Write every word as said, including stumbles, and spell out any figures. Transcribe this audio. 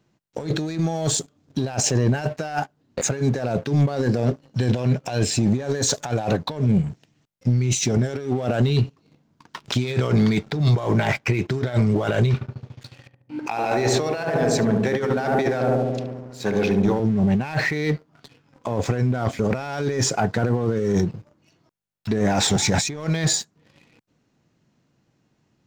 Hoy tuvimos la serenata frente a la tumba de don, de don Alcibiades Alarcón, misionero y guaraní. Quiero en mi tumba una escritura en guaraní. A las diez horas en el cementerio La Piedad se le rindió un homenaje, ofrendas florales a cargo de, de asociaciones.